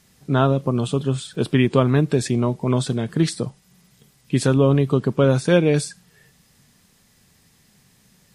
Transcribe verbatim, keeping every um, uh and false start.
nada por nosotros espiritualmente si no conocen a Cristo. Quizás lo único que puede hacer es